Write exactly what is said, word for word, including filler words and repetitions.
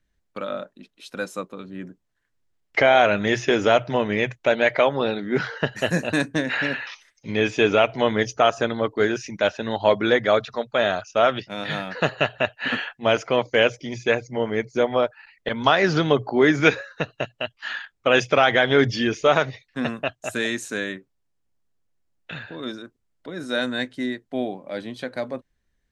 pra estressar a tua vida? Cara, nesse exato momento tá me acalmando, viu? Nesse exato momento tá sendo uma coisa assim, tá sendo um hobby legal de acompanhar, sabe? Aham. Mas confesso que em certos momentos é uma é mais uma coisa pra estragar meu dia, sabe? Sei, sei. Pois é, pois é, né? Que, pô, a gente acaba.